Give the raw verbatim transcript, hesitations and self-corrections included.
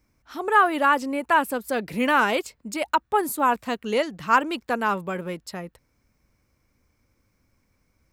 हमरा ओहि राजनेतासभसँ घृणा अछि जे अपन स्वार्थक लेल धार्मिक तनाव बढ़बैत छथि।